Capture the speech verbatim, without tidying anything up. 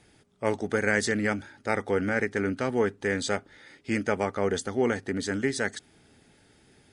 Alkuperäisen ja tarkoin määritellyn tavoitteensa hintavakaudesta huolehtimisen lisäksi